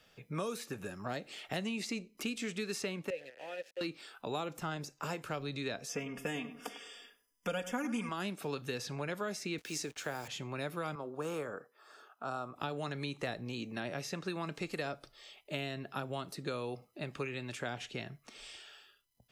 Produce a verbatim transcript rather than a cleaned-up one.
Most of them, right? And then you see teachers do the same thing. And honestly, a lot of times I probably do that same thing. But I try to be mindful of this. And whenever I see a piece of trash and whenever I'm aware, um, I want to meet that need. And I, I simply want to pick it up and I want to go and put it in the trash can.